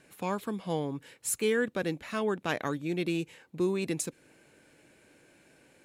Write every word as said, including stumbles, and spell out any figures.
far from home, scared but empowered by our unity, buoyed and supported.